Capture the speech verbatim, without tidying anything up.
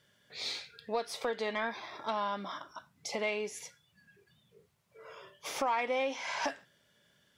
What's for dinner? Um, today's Friday.